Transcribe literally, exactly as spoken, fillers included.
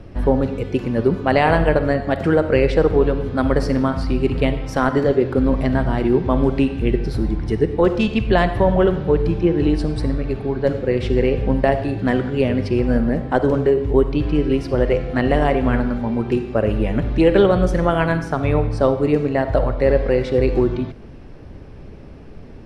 ഫോമിൽ എത്തിക്കുന്നതും മലയാളം കടന്ന് മറ്റുള്ള പ്രേക്ഷകർ പോലും നമ്മുടെ സിനിമ സ്വീകരിക്കാൻ സാധ്യത വെക്കുന്നു എന്ന കാര്യവും മമ്മൂട്ടി എടുത്തു സൂചിപ്പിച്ചത്. O T T പ്ലാറ്റ്ഫോമുകളും O T T റിലീസും സിനിമയ്ക്ക് കൂടുതൽ പ്രേക്ഷകരെ ഉണ്ടാക്കി നൽകുകയാണ് ചെയ്യുന്നതെന്ന്, അതുകൊണ്ട് ഒ ടി ടി റിലീസ് വളരെ നല്ല കാര്യമാണെന്ന് മമ്മൂട്ടി പറയുകയാണ്. തിയേറ്ററിൽ വന്ന സിനിമ കാണാൻ സമയവും സൗകര്യവും ഇല്ലാത്ത ഒട്ടേറെ പ്രേക്ഷകരെ ഒ ടി